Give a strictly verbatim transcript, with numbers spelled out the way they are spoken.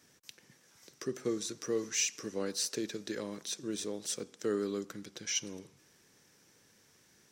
The proposed approach provides state-of-the-art results at very low computational